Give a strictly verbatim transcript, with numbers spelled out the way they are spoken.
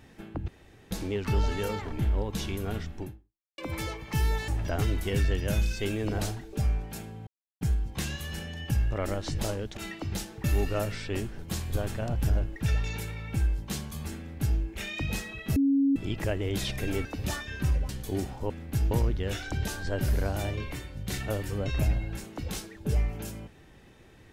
Между звездами общий наш путь, там, где звезд семена прорастают в угасших закатах и колечками уходят за край облака.